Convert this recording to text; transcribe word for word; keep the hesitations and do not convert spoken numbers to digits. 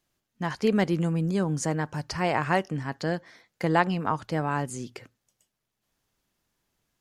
Nachdem er die Nominierung seiner Partei erhalten hatte, gelang ihm auch der Wahlsieg.